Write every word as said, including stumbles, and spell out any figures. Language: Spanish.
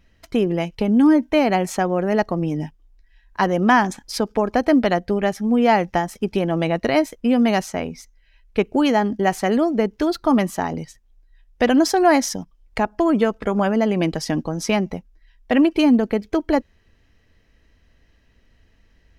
que no altera el sabor de la comida. Además, soporta temperaturas muy altas y tiene omega tres y omega seis, que cuidan la salud de tus comensales. Pero no solo eso, capullo promueve la alimentación consciente, permitiendo que tu platillo